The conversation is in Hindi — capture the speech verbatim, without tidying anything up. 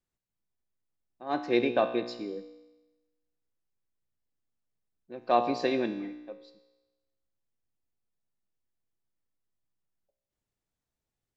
हाँ, थेरी काफी अच्छी है। मतलब काफी सही बनी है तब से।